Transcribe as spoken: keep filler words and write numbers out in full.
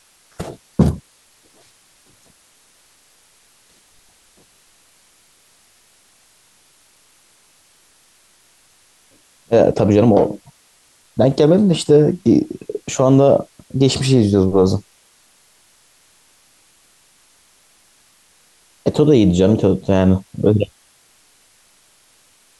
E, tabii canım o denk gelmedim de işte e, şu anda geçmişi izliyoruz biraz. Eto da iyiydi canım. Eto da yani öyle.